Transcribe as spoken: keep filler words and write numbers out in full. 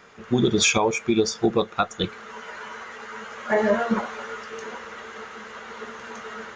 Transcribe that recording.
Der Bruder des Schauspielers Robert Patrick.